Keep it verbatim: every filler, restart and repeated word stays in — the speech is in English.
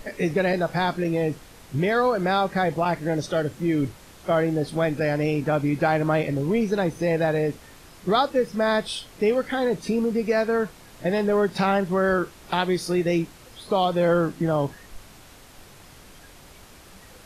is going to end up happening is Miro and Malachi Black are going to start a feud starting this Wednesday on A E W Dynamite. And the reason I say that is throughout this match, they were kind of teaming together. And then there were times where obviously they saw their, you know,